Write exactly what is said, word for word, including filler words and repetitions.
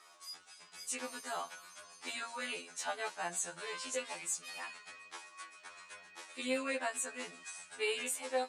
지금부터 비오웨이 저녁 방송을 시작하겠습니다. 비오웨이 방송은 매일 새벽